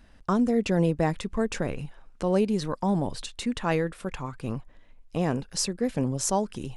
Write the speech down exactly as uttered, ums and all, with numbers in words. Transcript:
On their journey back to Portray, the ladies were almost too tired for talking, and Sir Griffin was sulky